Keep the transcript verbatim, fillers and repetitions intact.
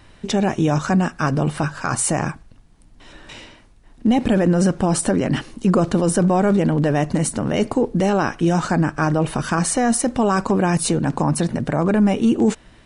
Johana Adolfa Hassea. Nepravedno zapostavljena i gotovo zaboravljena u devetnaestom veku, dela Johana Adolfa Hassea se polako vraćaju na koncertne programe i u